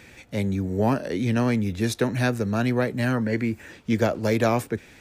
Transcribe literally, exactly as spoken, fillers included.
and you want, you know, and you just don't have the money right now, or maybe you got laid off